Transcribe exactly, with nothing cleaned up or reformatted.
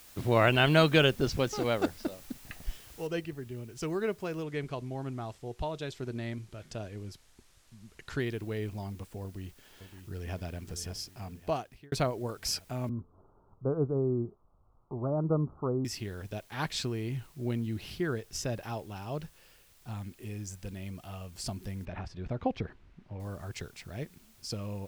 before, and I'm no good at this whatsoever. So. Well, thank you for doing it. So we're going to play a little game called Mormon Mouthful. Apologize for the name, but uh, it was created way long before we really had that emphasis. Um, but here's how it works. Um, there is a random phrase here that actually, when you hear it said out loud, um, is the name of something that has to do with our culture or our church, right? So